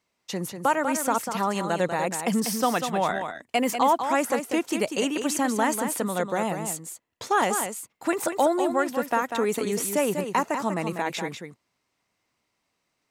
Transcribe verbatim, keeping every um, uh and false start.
buttery soft Italian leather bags, and so much more. And is all priced at fifty to eighty percent less than similar brands. Plus, Quince only works with factories that use safe and ethical manufacturing.